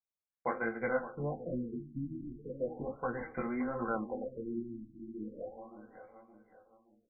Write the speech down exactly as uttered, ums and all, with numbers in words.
Por desgracia, el edificio fue destruido durante la Segunda Guerra Mundial.